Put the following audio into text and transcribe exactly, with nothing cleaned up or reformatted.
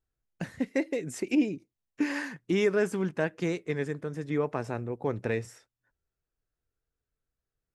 Sí. Y resulta que en ese entonces yo iba pasando con tres.